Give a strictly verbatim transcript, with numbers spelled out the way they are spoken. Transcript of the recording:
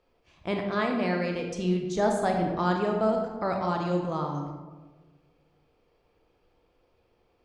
And I narrate it to you just like an audiobook or audio blog.